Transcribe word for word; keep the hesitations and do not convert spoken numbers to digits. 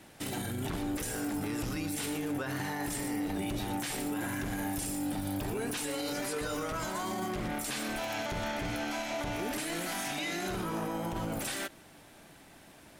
Is leaving you behind, leaving you behind. When things go wrong with you.